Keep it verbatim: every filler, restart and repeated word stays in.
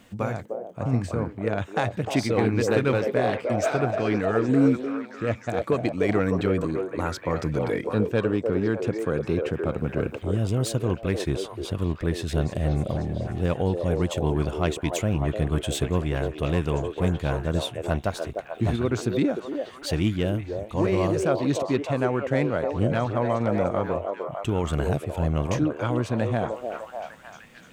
Back, I think so. Yeah, I bet you could So get him instead of back. instead of going early, Yeah. go a bit later and enjoy the last part of the day. And Federico, your tip for a day trip out of Madrid? Yes, there are several places, several places, and, and um, they're all quite reachable with a high-speed train. You can go to Segovia, Toledo, Cuenca. That is fantastic. You could go to Sevilla. Sevilla, Wait, this Córdoba, house, it used to be a ten-hour train ride. Now, how long on the other? two hours and a half, if I'm not wrong. Two hours and a half.